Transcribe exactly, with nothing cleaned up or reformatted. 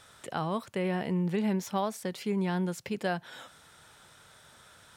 auch, der ja in Wilhelmshorst seit vielen Jahren das Peter